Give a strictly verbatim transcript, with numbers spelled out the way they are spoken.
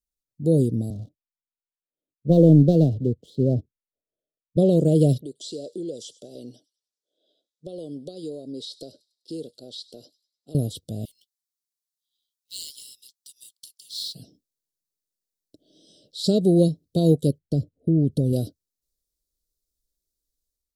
voimaa. Valon välähdyksiä, valoräjähdyksiä ylöspäin, valon vajoamista kirkasta alaspäin. Vääjäämättömyyttä tässä. Savua, pauketta, huutoja.